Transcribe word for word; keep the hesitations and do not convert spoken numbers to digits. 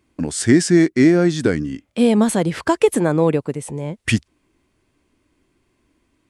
あの生成 エーアイ 時代に、えー、まさに不可欠な能力ですね。ぴっ